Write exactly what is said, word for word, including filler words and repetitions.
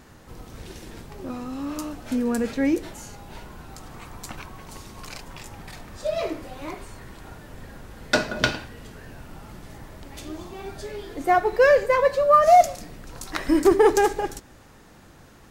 Oh, do you want a treat? She didn't dance. Can we get a treat? Is that what good? Is that what you wanted?